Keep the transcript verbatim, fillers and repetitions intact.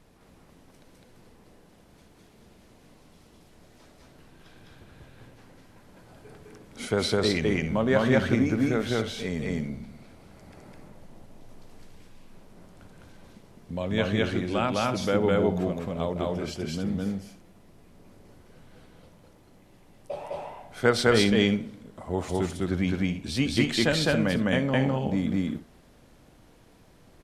Vers één. Maleachi drie, vers één. Maleachi is het laatste Bijbelboek van het Oude Testament. Vers één, hoofdstuk drie. Zie, ik zend mijn engel die... die